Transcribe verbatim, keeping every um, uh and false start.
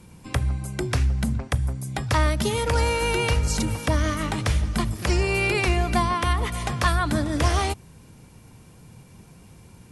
I get wings to fly. I feel that I'm alive.